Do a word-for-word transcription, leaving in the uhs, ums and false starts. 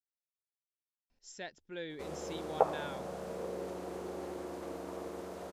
Set blue in C one now.